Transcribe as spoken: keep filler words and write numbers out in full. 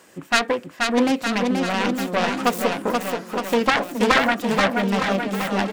Fabric, fabric, we need to make around for so you don't, you don't want to have them make